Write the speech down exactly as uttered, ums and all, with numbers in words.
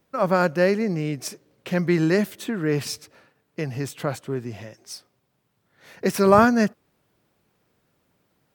of our daily needs can be left to rest in His trustworthy hands. It's a line that